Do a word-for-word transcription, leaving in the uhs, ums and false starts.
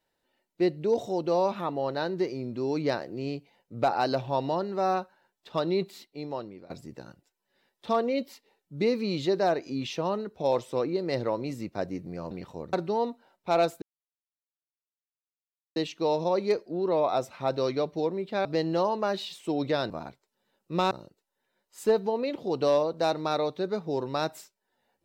به دو خدا همانند این دو یعنی بعل-هامان و تانیت ایمان می‌ورزیدند. تانیت به ویژه در ایشان پارسایی مهرامیزی پدید می‌آمد. مردم پرستشگاه‌های او را از هدایا پر می‌کرد، به نامش سوگند ورد. سومین خدا در مراتب حرمت